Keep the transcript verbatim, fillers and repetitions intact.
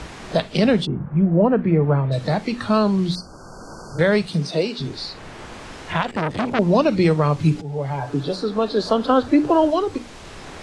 that energy. You want to be around that. That becomes very contagious. Happy people want to be around people who are happy just as much as sometimes people don't want to be.